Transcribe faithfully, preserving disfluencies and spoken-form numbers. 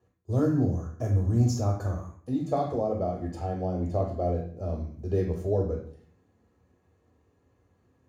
Learn more at marines dot com. And you talked a lot about your timeline. We talked about it um, the day before, but